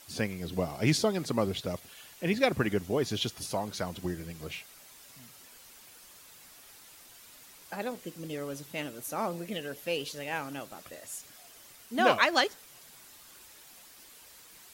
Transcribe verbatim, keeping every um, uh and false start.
singing as well. He's sung in some other stuff, and he's got a pretty good voice. It's just the song sounds weird in English. I don't think Manira was a fan of the song. Looking at her face, she's like, I don't know about this. No, no. I liked